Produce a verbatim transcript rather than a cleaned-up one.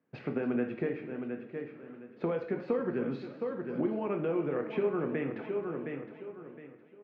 for them in education. Them in education. So as conservatives, we want to know that our children are being children are being